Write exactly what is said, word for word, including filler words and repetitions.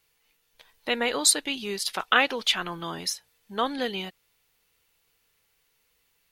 They may also be used for idle channel noise, nonlinear